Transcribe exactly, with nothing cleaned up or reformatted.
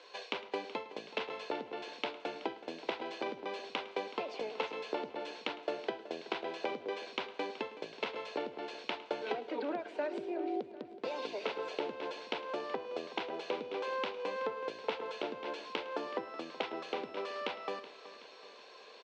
Ты дурак совсем.